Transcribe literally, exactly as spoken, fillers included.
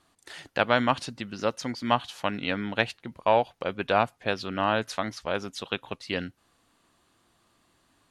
Dabei machte die Besatzungsmacht von ihrem Recht Gebrauch, bei Bedarf Personal zwangsweise zu rekrutieren.